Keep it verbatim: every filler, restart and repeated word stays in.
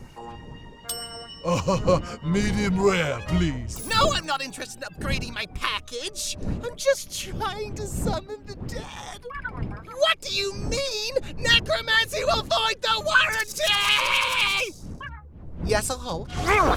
Uh, medium rare, please. No, I'm not interested in upgrading my package. I'm just trying to summon the dead. What do you mean? Necromancy will void the warranty! Yes, I'll hold.